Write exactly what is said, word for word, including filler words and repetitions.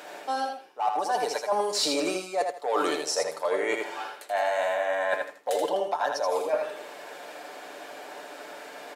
嗱，本身其實今次呢一個聯乘佢誒普通版就一